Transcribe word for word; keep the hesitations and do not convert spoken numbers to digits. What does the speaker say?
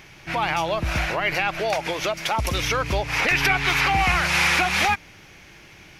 Fiala, right half wall, goes up top of the circle. His shot to score! The